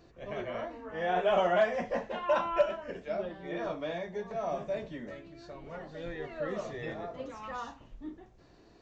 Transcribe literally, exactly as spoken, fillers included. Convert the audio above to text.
Oh, we are? Right. Yeah, I know, right? Good job. Yeah, man, good job. Thank you. Thank you so much. Really appreciate it. Thanks, Josh.